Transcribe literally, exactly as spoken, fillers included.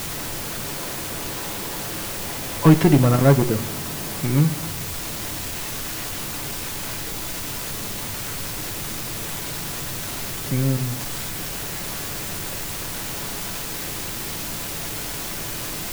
Oh itu di mana lagi tuh? Hmm. Hmm.